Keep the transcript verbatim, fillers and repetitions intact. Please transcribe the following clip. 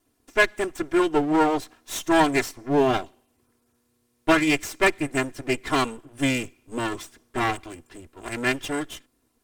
expect them to build the world's strongest wall, but he expected them to become the most godly people. Amen, church?